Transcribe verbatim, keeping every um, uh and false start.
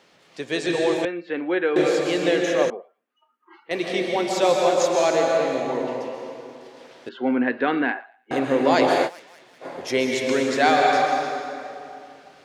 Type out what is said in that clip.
to visit orphans and widows in their trouble, and to keep oneself unspotted from the world. This woman had done that in her life. James brings out